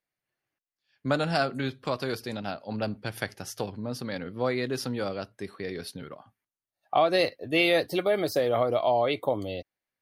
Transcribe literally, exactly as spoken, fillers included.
Men den här, du pratar just innan här om den perfekta stormen som är nu. Vad är det som gör att det sker just nu då? Ja, det, det är, till att börja med så har ju A I kommit